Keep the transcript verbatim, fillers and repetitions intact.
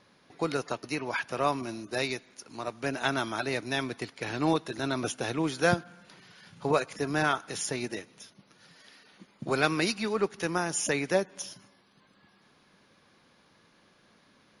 كل تقدير واحترام من بداية ما ربنا أنعم عليا بنعمة الكهنوت اللي أنا ما استهلوش، ده هو اجتماع السيدات. ولما يجي يقولوا اجتماع السيدات